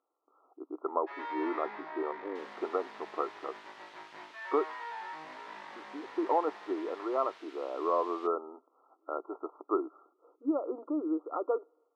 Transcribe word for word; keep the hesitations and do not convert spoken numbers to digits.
Is it a multi-view like you see on conventional postcards? But do you see honesty and reality there rather than uh, just a spoof? Yeah, indeed. I don't